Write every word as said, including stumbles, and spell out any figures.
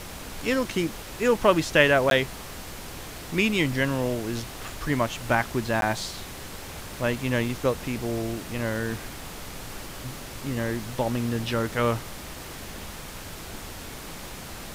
it'll keep, it'll probably stay that way. Media in general is pretty much backwards ass. Like, you know, you've got people, you know, you know, bombing the Joker.